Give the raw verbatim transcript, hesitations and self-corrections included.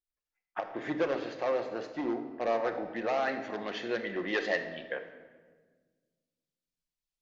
Aprofita les estades d'estiu per a recopilar informació de minories ètniques.